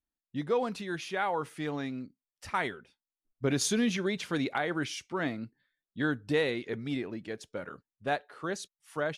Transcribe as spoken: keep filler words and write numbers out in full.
You go into your shower feeling tired, but as soon as you reach for the Irish Spring, your day immediately gets better. That crisp, fresh